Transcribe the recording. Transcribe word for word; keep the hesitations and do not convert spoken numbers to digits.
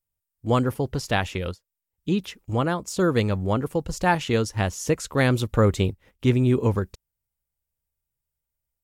Wonderful Pistachios. Each one ounce serving of Wonderful Pistachios has six grams of protein, giving you over